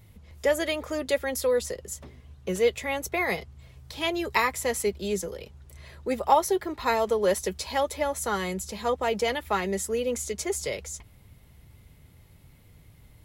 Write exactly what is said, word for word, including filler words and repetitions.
Does it include different sources? Is it transparent? Can you access it easily? We've also compiled a list of telltale signs to help identify misleading statistics